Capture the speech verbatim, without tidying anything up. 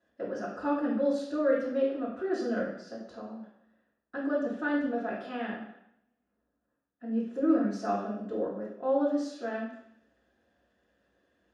"It was a cock and bull story to make him a prisoner," said Tom. "I'm going to find him if I can." And he threw himself at the door with all of his strength.